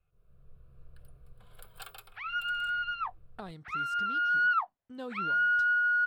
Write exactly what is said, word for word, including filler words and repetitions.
I am pleased to meet you. No, you aren't.